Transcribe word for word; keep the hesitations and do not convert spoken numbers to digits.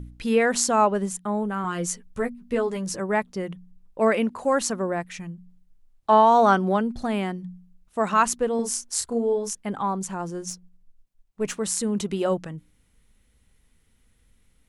Pierre saw with his own eyes brick buildings erected or in course of erection, all on one plan, for hospitals, schools, and almshouses, which were soon to be opened.